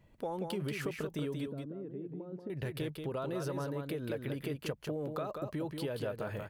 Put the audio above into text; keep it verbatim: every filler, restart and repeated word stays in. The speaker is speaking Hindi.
पोंग की विश्व प्रतियोगिता में रेगमाल से ढके पुराने जमाने के लकड़ी के चप्पूओं का उपयोग किया जाता है।